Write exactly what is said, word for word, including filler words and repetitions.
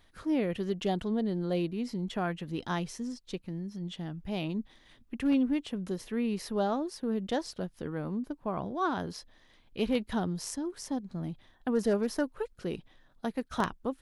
clear to the gentlemen and ladies in charge of the ices, chickens, and champagne, between which of the three swells who had just left the room the quarrel was. It had come so suddenly, and was over so quickly, like a clap of